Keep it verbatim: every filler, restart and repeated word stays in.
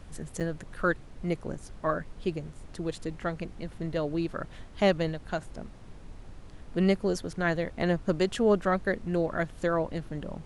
instead of the curt Nicholas or Higgins to which the drunken infidel Weaver had been accustomed. But Nicholas was neither an habitual drunkard nor a thorough infidel.